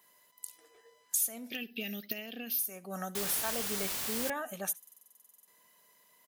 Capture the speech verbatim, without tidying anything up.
Sempre al piano terra seguono due sale di lettura e la